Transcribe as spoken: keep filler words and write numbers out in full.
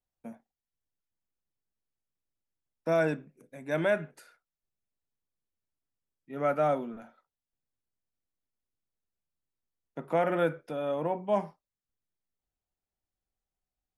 طيب جماد. يبقى دولة. في قارة آه، أوروبا.